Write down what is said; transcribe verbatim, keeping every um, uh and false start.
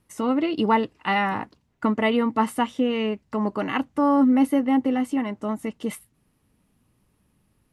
sobre, igual ah, compraría un pasaje como con hartos meses de antelación, entonces que